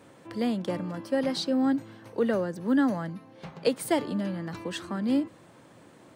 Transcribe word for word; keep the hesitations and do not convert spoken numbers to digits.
پلین گرماتیا لشیوان و لوازبونوان. اکثر اینای نخوشخانه